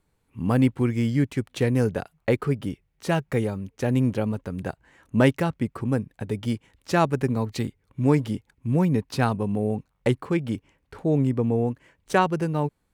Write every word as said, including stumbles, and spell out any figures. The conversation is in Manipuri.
ꯃꯅꯤꯄꯨꯔꯒꯤ ꯌꯨꯇ꯭ꯌꯨꯕ ꯆꯦꯅꯦꯜꯗ ꯑꯩꯈꯣꯏꯒꯤ ꯆꯥꯛ ꯀꯌꯥꯝ ꯆꯥꯅꯤꯡꯗ꯭ꯔ ꯃꯇꯝꯗ ꯃꯩꯀꯥꯞꯄꯤ ꯈꯨꯃꯟ ꯑꯗꯒꯤ ꯆꯥꯕꯗ ꯉꯥꯎꯖꯩ ꯃꯣꯏꯒꯤ ꯃꯣꯏꯅ ꯆꯥꯕ ꯃꯑꯣꯡ ꯑꯩꯈꯣꯏꯒꯤ ꯊꯣꯡꯉꯤꯕ ꯃꯑꯣꯡ ꯆꯥꯕꯗ ꯉꯥꯎ